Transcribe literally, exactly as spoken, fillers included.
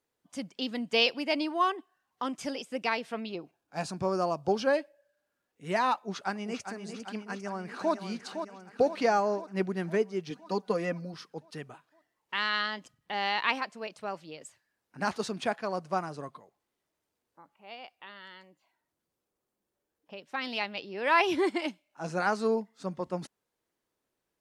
to even date with anyone until it's the guy from you. A ja som povedala, Bože, ja už ani nechcem s nikým ani len chodiť, pokiaľ nebudem vedieť, že toto je muž od teba. And uh, I had to wait twelve years. A na to som čakala dvanásť rokov. Okay, and okay, finally I met you, right? A zrazu som potom